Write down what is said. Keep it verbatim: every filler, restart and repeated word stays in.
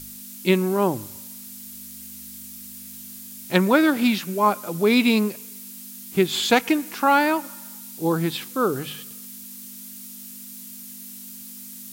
in Rome. And whether he's wa- waiting his second trial or his first,